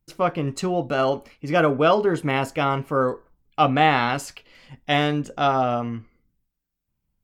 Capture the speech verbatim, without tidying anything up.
fucking tool belt. He's got a welder's mask on for a mask. And, um...